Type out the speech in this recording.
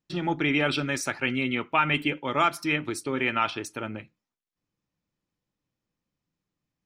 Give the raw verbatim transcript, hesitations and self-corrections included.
по-прежнему привержены сохранению памяти о рабстве в истории нашей страны.